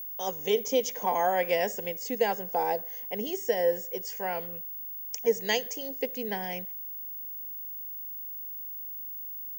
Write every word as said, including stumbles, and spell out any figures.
a vintage car, I guess. I mean, it's two thousand five. And he says it's from, it's nineteen fifty-nine.